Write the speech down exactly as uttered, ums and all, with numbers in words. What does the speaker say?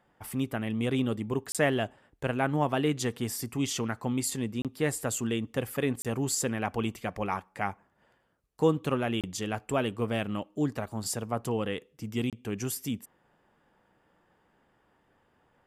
finita nel mirino di Bruxelles per la nuova legge che istituisce una commissione di inchiesta sulle interferenze russe nella politica polacca. Contro la legge l'attuale governo ultraconservatore di diritto e giustizia